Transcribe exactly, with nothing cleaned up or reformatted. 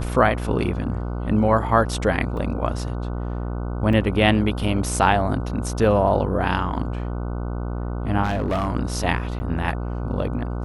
frightful even, and more heart-strangling was it, when it again became silent and still all around, and I alone sat in that malignant